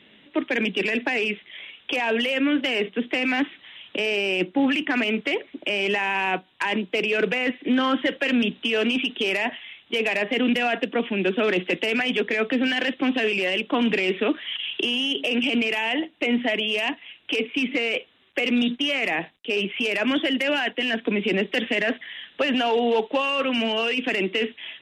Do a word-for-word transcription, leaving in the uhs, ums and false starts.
por permitirle al país que hablemos de estos temas eh, públicamente. Eh, la anterior vez no se permitió ni siquiera llegar a hacer un debate profundo sobre este tema, y yo creo que es una responsabilidad del Congreso, y en general pensaría que si se permitiera que hiciéramos el debate en las comisiones terceras, pues no hubo quórum, hubo diferentes